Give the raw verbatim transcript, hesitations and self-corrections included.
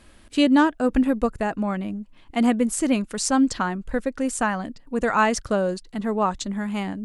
She had not opened her book that morning, and had been sitting for some time perfectly silent, with her eyes closed and her watch in her hand.